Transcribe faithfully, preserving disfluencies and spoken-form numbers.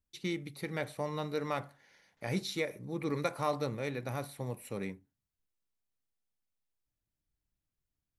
ilişkiyi bitirmek, sonlandırmak. Ya hiç ya- bu durumda kaldın mı? Öyle daha somut sorayım.